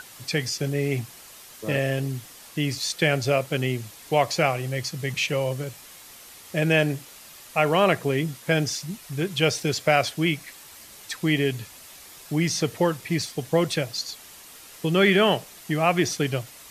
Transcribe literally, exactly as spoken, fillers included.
He takes the knee, right. and he stands up and he walks out. He makes a big show of it. And then, ironically, Pence th- just this past week tweeted, "We support peaceful protests." Well, no, you don't. You obviously don't.